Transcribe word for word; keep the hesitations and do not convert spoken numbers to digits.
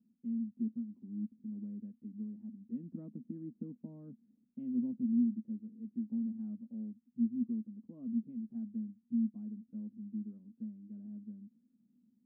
in different groups in a way that they really hadn't been throughout the series so far, and was also needed because if you're going to have all these new girls in the club, you can't just have them be by themselves and do their own thing. You got to have them